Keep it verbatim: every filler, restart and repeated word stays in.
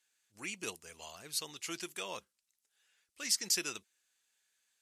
rebuild their lives on the truth of God. Please consider the